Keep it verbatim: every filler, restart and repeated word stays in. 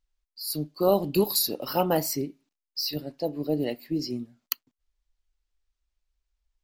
Son corps d'ours ramassé sur un tabouret de la cuisine.